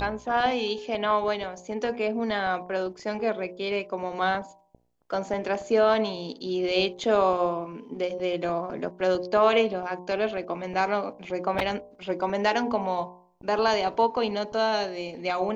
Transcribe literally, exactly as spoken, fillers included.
cansada y dije, no, bueno, siento que es una producción que requiere como más concentración y, y de hecho desde lo, los productores, los actores recomendaron, recomendaron, recomendaron como verla de a poco y no toda de, de a una.